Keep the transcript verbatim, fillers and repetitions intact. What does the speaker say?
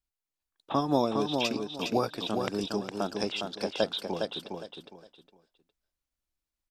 Palm oil is cheap, but workers on illegal plantations get exploited.